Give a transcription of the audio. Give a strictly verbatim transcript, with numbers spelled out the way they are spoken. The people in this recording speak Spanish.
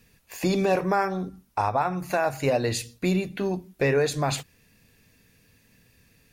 Zimmermann avanza hacia el espíritu pero es más